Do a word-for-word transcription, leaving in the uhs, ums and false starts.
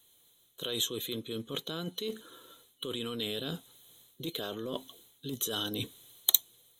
Tra i suoi film più importanti: Torino Nera di Carlo Lizzani.